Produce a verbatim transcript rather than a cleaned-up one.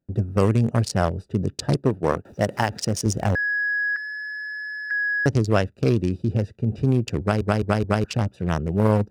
devoting ourselves to the type of work that accesses our. With his wife Katie, he has continued to write, write, write, write shops around the world,